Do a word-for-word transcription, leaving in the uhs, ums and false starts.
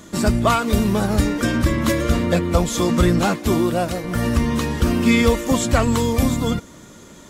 Do animal é tão sobrenatural que ofusca a luz do